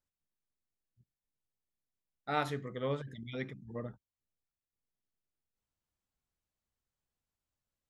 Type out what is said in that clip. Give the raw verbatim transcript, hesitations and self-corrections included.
Ah, sí, porque luego se cambió de que por hora.